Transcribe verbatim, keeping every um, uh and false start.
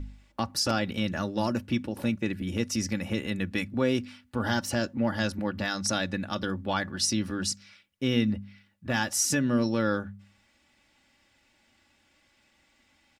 upside in. A lot of people think that if he hits, he's going to hit in a big way. Perhaps has more has more downside than other wide receivers in that similar